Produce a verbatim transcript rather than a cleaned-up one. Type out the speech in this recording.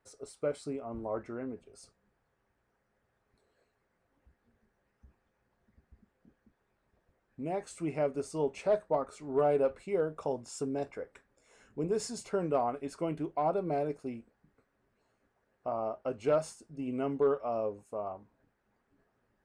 especially on larger images. Next, we have this little checkbox right up here called Symmetric. When this is turned on, it's going to automatically uh, adjust the number of um,